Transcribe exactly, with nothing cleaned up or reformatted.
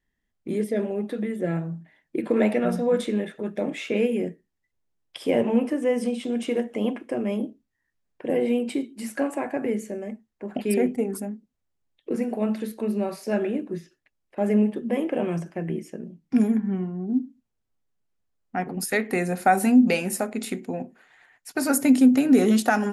Isso é muito bizarro. E como é que a nossa Uhum. rotina ficou tão cheia que é, muitas vezes a gente não tira tempo também pra gente descansar a cabeça, né? Com Porque certeza. os encontros com os nossos amigos fazem muito bem pra nossa cabeça, né? Uhum. Ai, com certeza, fazem bem, só que, tipo, as pessoas têm que entender, a gente tá num